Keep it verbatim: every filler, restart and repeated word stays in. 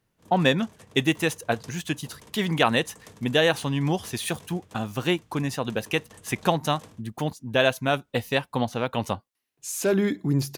en mème et déteste à juste titre Kevin Garnett, mais derrière son humour, c'est surtout un vrai connaisseur de basket. C'est Quentin du compte Dallas Mav F R. Comment ça va, Quentin ? Salut Winston.